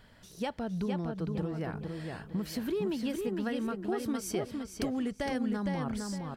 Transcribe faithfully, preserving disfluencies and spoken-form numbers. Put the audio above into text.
Я подумала, Я тут, друзья, друзья, мы все время, мы все если время, говорим если о космосе, космосе, то улетаем, то улетаем на Марс. На Марс.